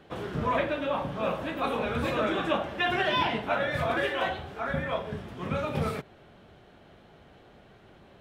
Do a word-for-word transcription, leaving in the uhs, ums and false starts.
돌아 일단 내봐. 어, 일단 너 내가 죽었어. 야 들어가. 아래 위로 아래 위로 아래 위로. 돌면서 보면